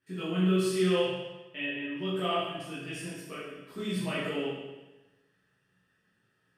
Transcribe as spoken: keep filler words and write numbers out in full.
to the windowsill and, and look off into the distance. But please, Michael,